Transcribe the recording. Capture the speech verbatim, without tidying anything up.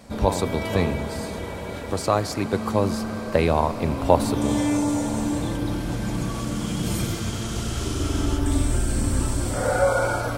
Possible things, precisely because they are impossible.